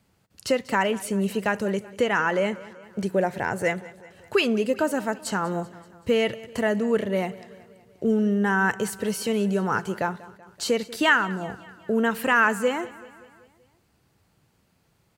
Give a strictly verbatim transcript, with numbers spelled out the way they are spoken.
cercare il significato letterale di quella frase. Quindi che cosa facciamo per tradurre una espressione idiomatica? Cerchiamo una frase